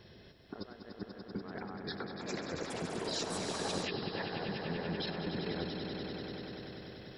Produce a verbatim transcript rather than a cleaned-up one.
My eyes